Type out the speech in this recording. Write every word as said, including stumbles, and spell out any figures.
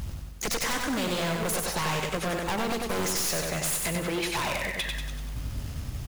The decalcomania was applied over an already glazed surface and refired.